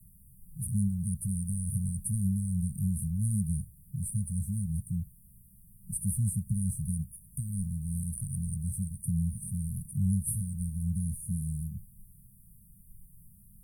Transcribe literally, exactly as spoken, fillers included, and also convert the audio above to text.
Of neem dat twee dagen na twee maanden overleden, dus dat was jammer. Toen is de vicepresident Tyler, die heeft daarna de zaak nog, uh, nog verder een beetje... Uh,